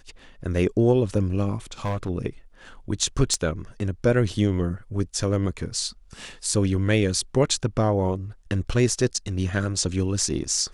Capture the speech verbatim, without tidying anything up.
and they all of them laughed heartily, which puts them in a better humor with Telemachus. So Eumaeus brought the bow on and placed it in the hands of Ulysses.